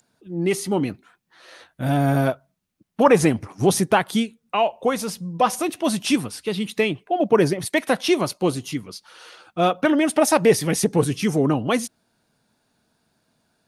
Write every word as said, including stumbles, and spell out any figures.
nesse momento. Uh, por exemplo, vou citar aqui coisas bastante positivas que a gente tem, como, por exemplo, expectativas positivas, uh, pelo menos para saber se vai ser positivo ou não, mas